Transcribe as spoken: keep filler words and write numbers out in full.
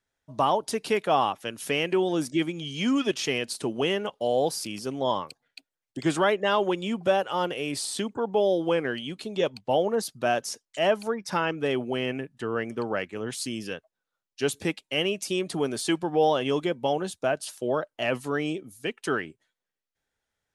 About to kick off, and FanDuel is giving you the chance to win all season long. Because right now, when you bet on a Super Bowl winner, you can get bonus bets every time they win during the regular season. Just pick any team to win the Super Bowl, and you'll get bonus bets for every victory.